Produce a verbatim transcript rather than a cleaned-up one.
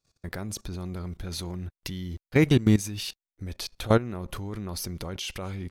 einer ganz besonderen Person, die regelmäßig mit tollen Autoren aus dem deutschsprachigen